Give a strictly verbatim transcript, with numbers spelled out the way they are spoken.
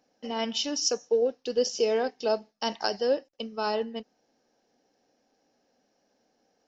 financial support to the Sierra Club and other environmental